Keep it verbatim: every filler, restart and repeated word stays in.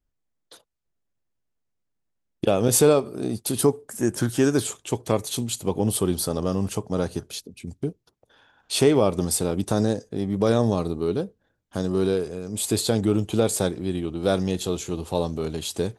Ya mesela e, ç- çok e, Türkiye'de de çok, çok tartışılmıştı. Bak onu sorayım sana. Ben onu çok merak etmiştim çünkü. Şey vardı mesela bir tane e, bir bayan vardı böyle. Hani böyle e, müstehcen görüntüler ser veriyordu, vermeye çalışıyordu falan böyle işte.